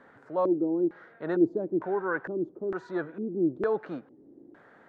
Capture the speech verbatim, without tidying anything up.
flow going. And in the second quarter, it comes courtesy of Eden Gilkey.